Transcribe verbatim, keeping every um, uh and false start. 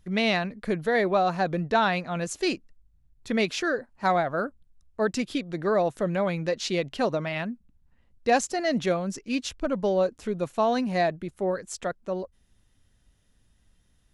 The man could very well have been dying on his feet. To make sure, however, or to keep the girl from knowing that she had killed a man, Destin and Jones each put a bullet through the falling head before it struck the